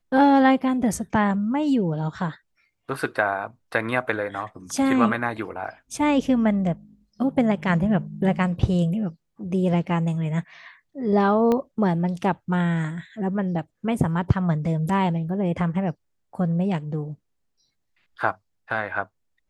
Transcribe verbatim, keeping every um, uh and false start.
เออรายการเดอะสตาร์ไม่อยู่แล้วค่ะรู้สึกจะจะเงียบไปเลยเนาะผมใช่คิดว่าไม่น่าอยู่ละใช่คือมันแบบโอ้เป็นรายการที่แบบรายการเพลงที่แบบดีรายการหนึ่งเลยนะแล้วเหมือนมันกลับมาแล้วมันแบบไม่สามารถทำเหมือนเดิมได้มันก็เลยทำให้แบบคนไม่อยากดูครับใช่ครับ